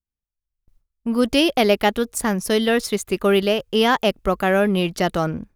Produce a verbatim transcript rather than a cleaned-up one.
গোটেই এলেকাটোত চাঞ্চল্যৰ সৃষ্টি কৰিলে এয়া এক প্ৰকাৰৰ নিৰ্যাতন